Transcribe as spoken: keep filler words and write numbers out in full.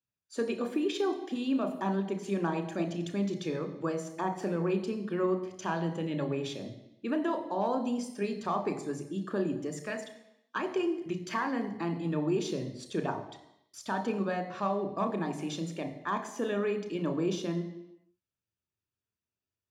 So, the official theme of Analytics Unite twenty twenty-two was accelerating growth, talent, and innovation. Even though all these three topics was equally discussed, I think the talent and innovation stood out, starting with how organizations can accelerate innovation.